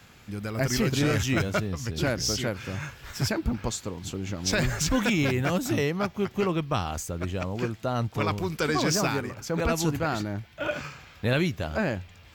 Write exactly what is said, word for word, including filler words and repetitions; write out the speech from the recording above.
della eh trilogia, sì, trilogia sì, sì. certo certo sei sempre un po' stronzo, diciamo, sì, un pochino, sì, ma quello che basta, diciamo, quel tanto, quella punta necessaria, sei un pezzo di pane nella vita, eh